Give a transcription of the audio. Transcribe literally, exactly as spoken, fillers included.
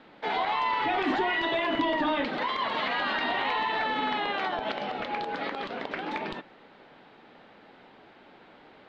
Kevin's joining the band full time.